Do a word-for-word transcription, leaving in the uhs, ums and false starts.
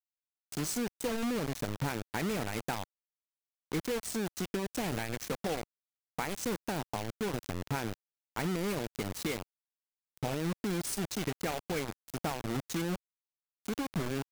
只是周末的审判还没有来到，也就是基督再来的时候，白色大宝座的审判还没有显现。从第一世纪的教会直到如今，基督徒